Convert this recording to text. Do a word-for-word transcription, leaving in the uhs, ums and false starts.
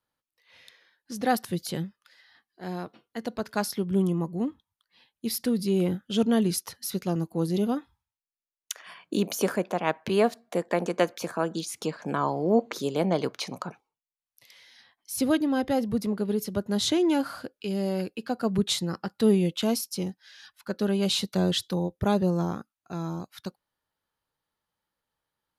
Здравствуйте. Э, Это подкаст «Люблю, не могу». И в студии журналист Светлана Козырева. И психотерапевт, и кандидат психологических наук Елена Любченко. Сегодня мы опять будем говорить об отношениях э, и, как обычно, о той ее части, в которой я считаю, что правила а, в таком